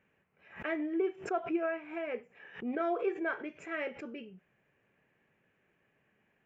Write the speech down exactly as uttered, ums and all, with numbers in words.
and lift up your heads. Now is not the time to be